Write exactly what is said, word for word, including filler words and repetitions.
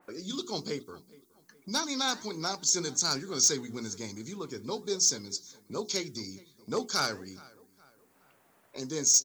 You look on paper, ninety-nine point nine percent of the time, you're going to say we win this game. If you look at no Ben Simmons, no K D, no Kyrie, and then